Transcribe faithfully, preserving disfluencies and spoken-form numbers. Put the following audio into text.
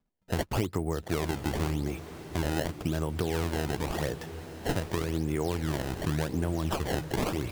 That paperwork loaded behind me, and a locked metal door rolled overhead, separating the ordinary from what no one could hope to see.